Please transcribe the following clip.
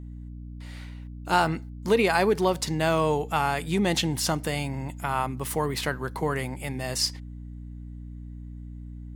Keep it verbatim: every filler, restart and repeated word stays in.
Um, Lydia, I would love to know, uh, you mentioned something um, before we started recording in this.